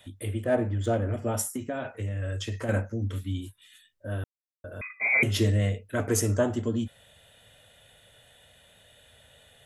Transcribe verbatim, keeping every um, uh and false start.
evitare di usare la plastica, eh, cercare appunto di eh, eleggere rappresentanti politici